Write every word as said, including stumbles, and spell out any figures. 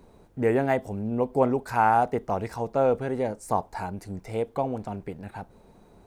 เดี๋ยวยังไงผมรบกวนลูกค้าติดต่อที่เคาน์เตอร์เพื่อที่จะสอบถามถึงเทปกล้องวงจรปิดนะครับ